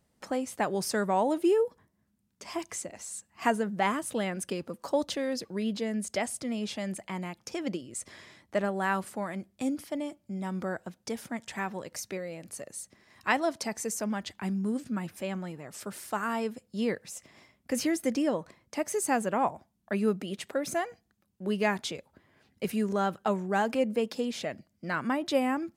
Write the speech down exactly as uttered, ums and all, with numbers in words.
place that will serve all of you? Texas has a vast landscape of cultures, regions, destinations, and activities that allow for an infinite number of different travel experiences. I love Texas so much, I moved my family there for five years. Because here's the deal, Texas has it all. Are you a beach person? We got you. If you love a rugged vacation, not my jam,